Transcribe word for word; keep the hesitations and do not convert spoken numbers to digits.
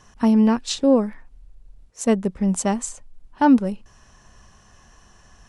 I am not sure, said the princess, humbly.